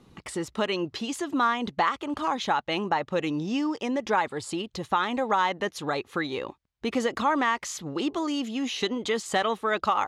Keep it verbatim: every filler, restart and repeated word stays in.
X is putting peace of mind back in car shopping by putting you in the driver's seat to find a ride that's right for you. Because at CarMax, we believe you shouldn't just settle for a car.